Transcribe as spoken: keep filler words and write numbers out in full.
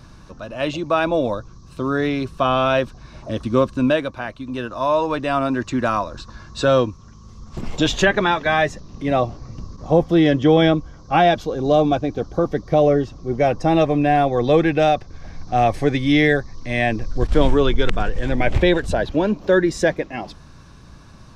But as you buy more, three, five, and if you go up to the mega pack, you can get it all the way down under two dollars. So just check them out, guys. You know, hopefully you enjoy them. I absolutely love them. I think they're perfect colors. We've got a ton of them now. We're loaded up uh, for the year, and we're feeling really good about it. And they're my favorite size, one thirty-second ounce.